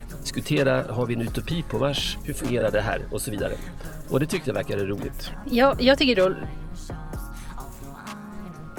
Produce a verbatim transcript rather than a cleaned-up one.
diskutera, har vi en utopi på Mars? Hur fungerar det här? Och så vidare. Och det tyckte jag verkade roligt. Ja, jag tycker då